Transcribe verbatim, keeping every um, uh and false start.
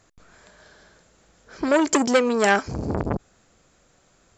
мультик для меня